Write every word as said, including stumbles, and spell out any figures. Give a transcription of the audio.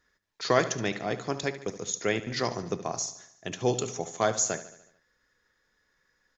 Try to make eye contact with a stranger on the bus and hold it for five seconds.